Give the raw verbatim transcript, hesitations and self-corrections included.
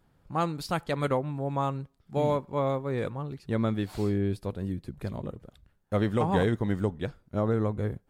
Man snackar med dem och man... Vad, mm. vad, vad gör man liksom? Ja, men vi får ju starta en YouTube-kanal där uppe. Ja, vi vloggar Aha. ju. Vi kommer ju vlogga. Ja, vi vloggar ju.